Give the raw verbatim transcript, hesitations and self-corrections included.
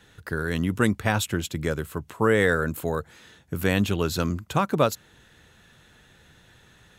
And you bring pastors together for prayer and for evangelism. Talk about